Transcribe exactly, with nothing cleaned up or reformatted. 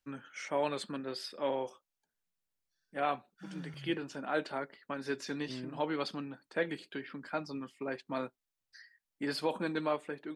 schauen, dass man das auch, ja, gut integriert in seinen Alltag. Ich meine, es ist jetzt ja nicht ein Mhm. Hobby, was man täglich durchführen kann, sondern vielleicht mal jedes Wochenende mal vielleicht